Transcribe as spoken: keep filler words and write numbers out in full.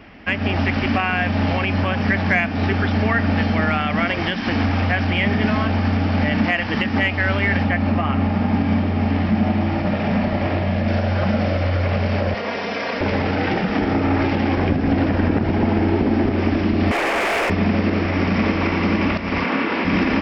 nineteen sixty-five twenty foot Chris-Craft Super Sport that we're uh, running just to test the engine on, and headed the dip tank earlier to check the bottom.